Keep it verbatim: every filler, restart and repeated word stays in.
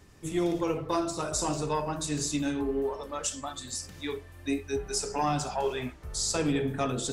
If you've got a bunch like the size of our bunches, you know, or other merchant bunches, you're, the, the, the suppliers are holding so many different colours.